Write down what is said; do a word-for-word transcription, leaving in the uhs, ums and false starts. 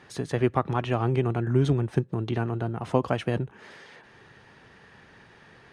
sehr, sehr viel pragmatischer rangehen und dann Lösungen finden und die dann und dann erfolgreich werden.